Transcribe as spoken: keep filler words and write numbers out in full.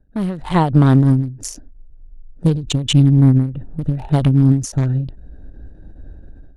"I have had my moments," Lady Georgina murmured, with her head on one side.